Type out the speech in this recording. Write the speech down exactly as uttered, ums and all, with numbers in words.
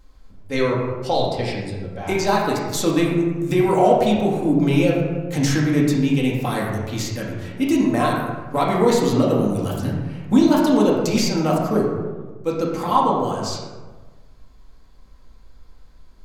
They were politicians in the back. Exactly. So they they were all people who may have contributed to me getting fired at P C W. It didn't matter. Robbie Royce was another one we left in. We left him with a decent enough crew. But the problem was,